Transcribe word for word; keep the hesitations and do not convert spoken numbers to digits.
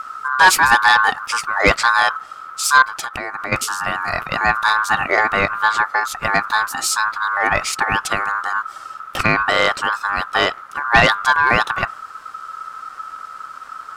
Most of the time, just watching it, seemed to do the bits as they live, and at times that are about visuals, and at times it seemed to be more like storytelling than combat or anything like that. Right, didn't really to be